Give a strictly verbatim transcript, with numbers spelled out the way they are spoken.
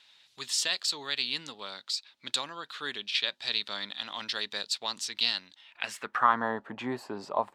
With sex already in the works, Madonna recruited Shep Pettibone and Andre Betts once again as the primary producers of